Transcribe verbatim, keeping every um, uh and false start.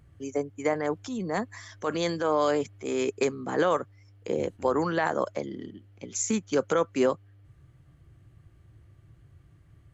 la identidad neuquina, poniendo este, en valor, eh, por un lado, el, el sitio propio